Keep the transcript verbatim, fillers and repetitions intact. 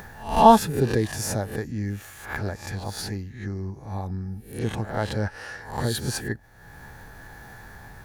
out of the data set that you've collected, obviously you um, you'll talk about a quite specific